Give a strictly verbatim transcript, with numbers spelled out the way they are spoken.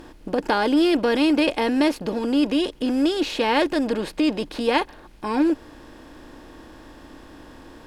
बतालियें ब'रें दे M S धोनी दी इन्नी शैल तंदरुस्ती दिक्खियै अ'ऊं